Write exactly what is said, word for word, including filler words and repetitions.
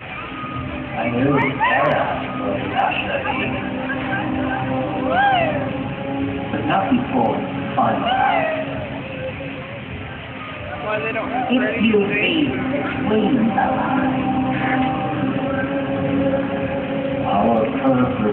I knew Sarah was after me, but not before fun time. Why they don't have if you be between the lines, our purpose